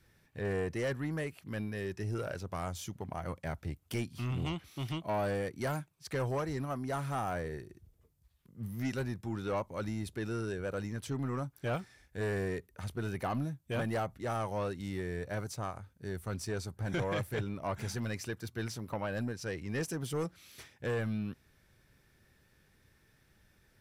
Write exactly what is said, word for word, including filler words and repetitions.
Øh, det er et remake, men øh, det hedder altså bare Super Mario R P G. Mm-hmm, mm-hmm. Og øh, jeg skal jo hurtigt indrømme, jeg har øh, vildt bootet det op og lige spillet, hvad der ligner tyve minutter. Ja. Øh, har spillet det gamle, ja. men jeg, jeg har røget i øh, Avatar, øh, Frontiers of Pandora-fælden, og kan simpelthen ikke slippe det spil, som kommer en anmeldelse af i næste episode. Øh,